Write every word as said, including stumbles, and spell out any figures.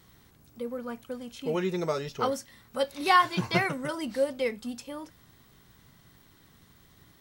They were like really cheap. Well, what do you think about these toys? I was, but yeah, they, they're really good. They're detailed.